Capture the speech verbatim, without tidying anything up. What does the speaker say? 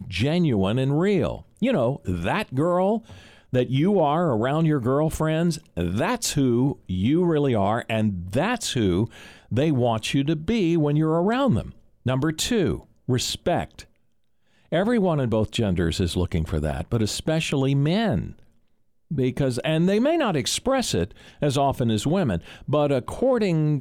genuine and real. You know, that girl that you are around your girlfriends, that's who you really are, and that's who they want you to be when you're around them. Number two, respect. Everyone in both genders is looking for that, but especially men. Because, and they may not express it as often as women, but according